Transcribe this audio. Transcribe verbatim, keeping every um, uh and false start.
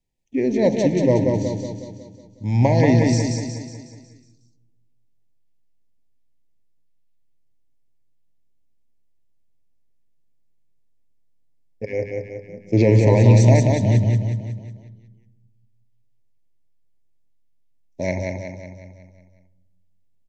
Eu já tive alguns, mas eu já ouvi falar em saques, né? Ah,